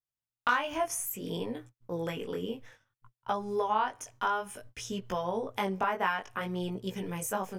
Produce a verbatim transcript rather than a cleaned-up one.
I have seen lately a lot of people, and by that I mean even myself